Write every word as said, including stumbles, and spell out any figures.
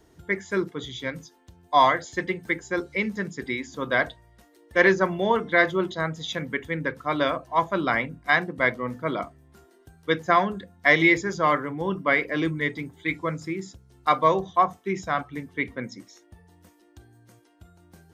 pixel positions or setting pixel intensity so that there is a more gradual transition between the color of a line and the background color. With sound, aliases are removed by eliminating frequencies above half the sampling frequencies.